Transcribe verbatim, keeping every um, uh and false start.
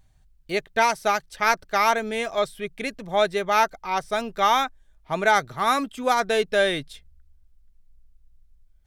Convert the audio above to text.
एकटा साक्षात्कारमे अस्वीकृत भऽ जेबाक आशङ्का हमरा घाम चुआ दैत अछि।